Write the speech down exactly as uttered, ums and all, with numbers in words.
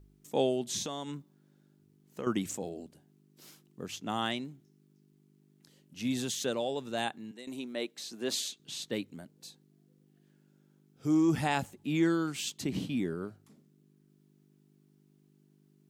fold, some thirty-fold. Verse nine, Jesus said all of that, and then he makes this statement. Who hath ears to hear,